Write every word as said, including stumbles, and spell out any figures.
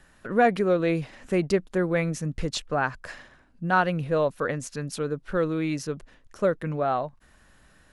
Regularly, they dipped their wings in pitch black. Notting Hill, for instance, or the purlieus of Clerkenwell.